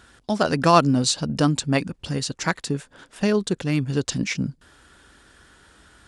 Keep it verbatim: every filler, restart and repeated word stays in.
All that the gardeners had done to make the place attractive failed to claim his attention.